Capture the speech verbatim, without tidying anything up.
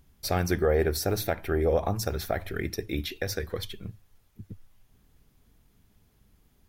Assigns a grade of satisfactory or unsatisfactory to each essay question.